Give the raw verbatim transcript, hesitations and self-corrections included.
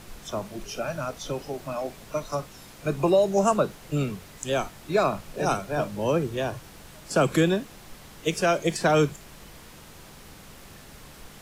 Het zou moeten zijn. Hij had zo volgens mij al contact gehad met Belal Mohammed. Mm, ja. Ja, ja, ja, mooi. Ja. Het zou kunnen. Ik zou, ik zou het...